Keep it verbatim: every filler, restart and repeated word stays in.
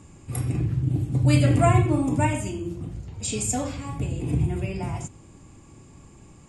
With the bright moon rising, she's so happy and relaxed.